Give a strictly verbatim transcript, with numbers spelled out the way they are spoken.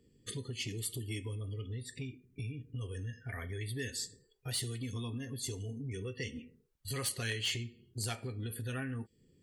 Слухачі, у студії Богдан Рудницький і новини Радіо ес бі ес. А сьогодні головне у цьому бюлетені. Зростаючий заклик для Федерального